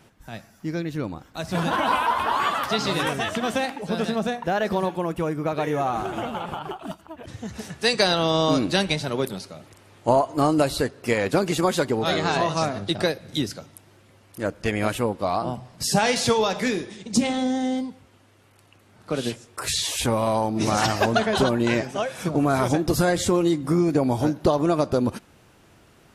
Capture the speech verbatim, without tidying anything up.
はい。いい加減にしろお前。あ、すみません。ジェシーです。すみません。本当すみません。誰この子の教育係は。前回あのーうん、じゃんけんしたの覚えてますか？あ、なんだしたっけ？じゃんけんしましたっけ僕。はいはい。一回いいですか？やってみましょうか。最初はグー。じゃーん。これです。くっしょー、お前本当に。お前本当最初にグーでお前本当危なかった。